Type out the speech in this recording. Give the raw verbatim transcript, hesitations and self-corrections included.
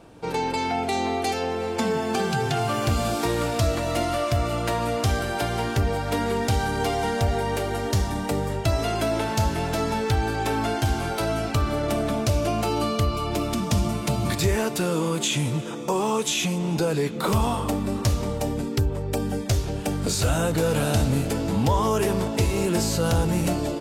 Где-то очень, очень далеко, за горами, морем и лесами,